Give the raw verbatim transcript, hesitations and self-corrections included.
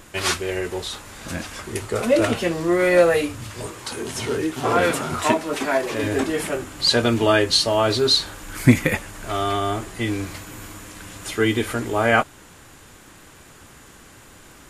Many variables. Yeah. You've got. I think uh, you can really one, two, three, four, overcomplicate it with yeah. the different seven blade sizes. yeah. Uh, in three different layouts.